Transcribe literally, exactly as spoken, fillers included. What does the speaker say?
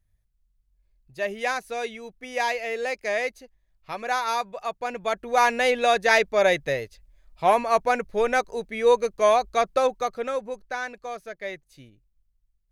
जहियासँ यूपीआई अयलैक अछि, हमरा आब अपन बटुआ नहि लऽ जाय पड़ैत अछि। हम अपन फोनक उपयोग कऽ कतहु कखनहु भुगतान कऽ सकैत छी।